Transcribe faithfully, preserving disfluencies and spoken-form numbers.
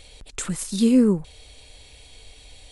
It was you.